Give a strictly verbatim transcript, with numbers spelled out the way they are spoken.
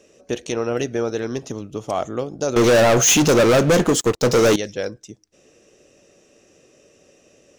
perché non avrebbe materialmente potuto farlo, dato che era uscita dall'albergo scortata dagli agenti.